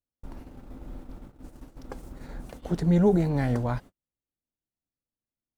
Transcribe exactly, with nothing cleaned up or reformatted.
กูจะมีลูกยังไงวะ